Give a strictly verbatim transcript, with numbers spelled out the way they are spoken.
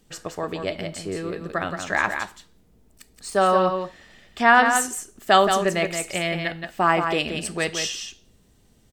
before we get into the Browns draft. So Cavs fell to the Knicks in five games, which